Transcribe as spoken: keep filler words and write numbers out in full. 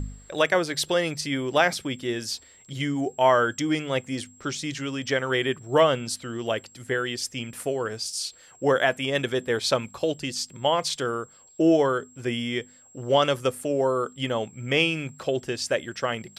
like I was explaining to you last week, is you are doing like these procedurally generated runs through like various themed forests where at the end of it, there's some cultist monster or the one of the four, you know, main cultists that you're trying to